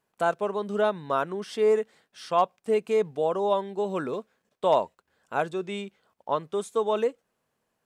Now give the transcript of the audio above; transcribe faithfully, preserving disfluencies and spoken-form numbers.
তারপর বন্ধুরা মানুষের সব থেকে বড় অঙ্গ হলো ত্বক। আর যদি অন্তঃস্থ বলে